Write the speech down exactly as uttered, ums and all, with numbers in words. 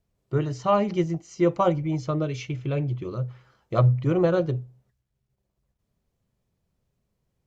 Böyle sahil gezintisi yapar gibi insanlar işe falan gidiyorlar. Ya diyorum herhalde